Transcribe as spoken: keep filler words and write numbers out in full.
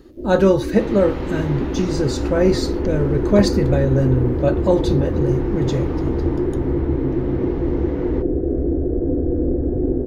Adolf Hitler and Jesus Christ were requested by Lenin but ultimately rejected.